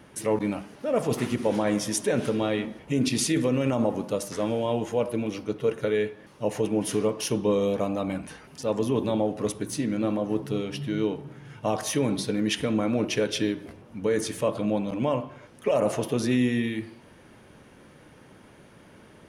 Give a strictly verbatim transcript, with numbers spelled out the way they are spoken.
extraordinar. Dar a fost echipa mai insistentă, mai incisivă. Noi n-am avut astăzi. Am avut foarte mulți jucători care au fost mult sub, sub randament. S-a văzut, n-am avut prospețime, n-am avut, știu eu, acțiuni, să ne mișcăm mai mult, ceea ce băieții fac în mod normal. Clar, a fost o zi